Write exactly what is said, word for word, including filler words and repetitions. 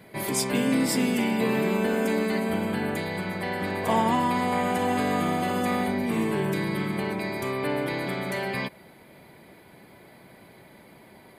If it's easier on you.